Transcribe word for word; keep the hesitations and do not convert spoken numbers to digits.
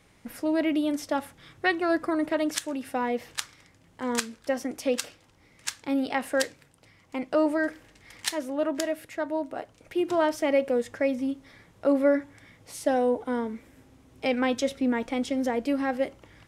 fluidity and stuff. Regular corner cutting's forty-five. Um, doesn't take any effort. And over has a little bit of trouble, but people have said it goes crazy over. So um, it might just be my tensions. I do have it